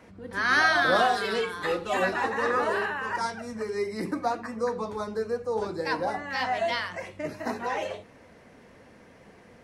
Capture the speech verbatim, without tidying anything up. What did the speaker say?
हाँ ये तो काकी दे देगी, बाकी दो भगवान दे दे तो हो जाएगा।